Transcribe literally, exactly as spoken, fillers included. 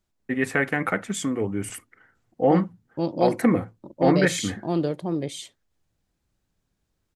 geçerken kaç yaşında oluyorsun? On, on, on, on, on altı mı? on beş, on beş mi? on dört, on beş.